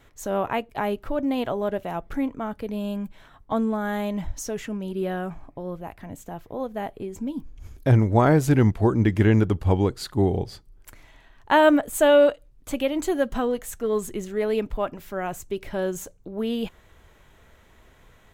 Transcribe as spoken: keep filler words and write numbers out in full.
So I, I coordinate a lot of our print marketing, online, social media, all of that kind of stuff. All of that is me. And why is it important to get into the public schools? Um, so to get into the public schools is really important for us because we